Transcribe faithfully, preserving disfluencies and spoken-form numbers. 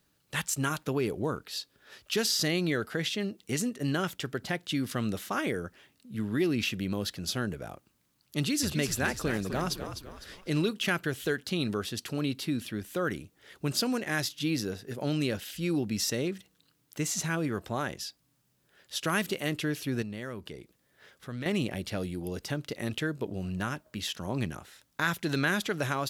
That's not the way it works. Just saying you're a Christian isn't enough to protect you from the fire you really should be most concerned about. And Jesus, Jesus makes that clear in the gospel. In Luke chapter thirteen, verses twenty-two through thirty, when someone asks Jesus if only a few will be saved, this is how he replies. Strive to enter through the narrow gate. For many, I tell you, will attempt to enter but will not be strong enough. After the master of the house